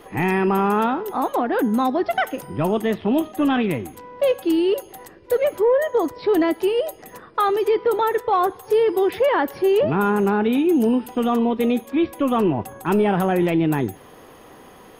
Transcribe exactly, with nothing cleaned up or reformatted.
হ্যাঁ মা। ও মরণ, মা বলছো কাকে? জগতের সমস্ত নারীরাই। এ কি তুমি ভুল বকছো নাকি? আমি যে তোমার পথ চেয়ে বসে আছি। না নারী, মনুষ্য জন্মতে নিকৃষ্ট জন্ম। আমি আর হালালি লাইনে নাই।